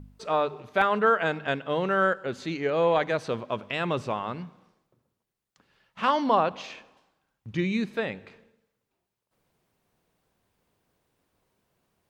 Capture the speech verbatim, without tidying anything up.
Uh, founder and, and owner, a C E O, I guess, of, of Amazon. How much do you think